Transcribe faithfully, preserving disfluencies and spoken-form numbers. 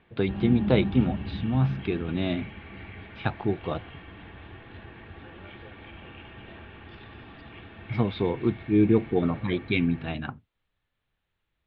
と行ってみたい気もしますけどね。ひゃくおくあって。そうそう、宇宙旅行の体験みたいな。